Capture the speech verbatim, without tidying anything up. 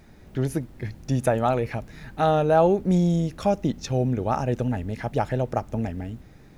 รู้สึกดีใจมากเลยครับแล้วมีข้อติชมหรือว่าอะไรตรงไหนไหมครับอยากให้เราปรับตรงไหนไหม